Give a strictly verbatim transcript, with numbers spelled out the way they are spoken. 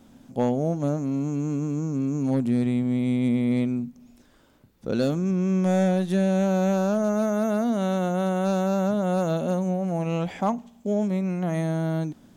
قوما مجرمين فلما جاءهم الحق من عند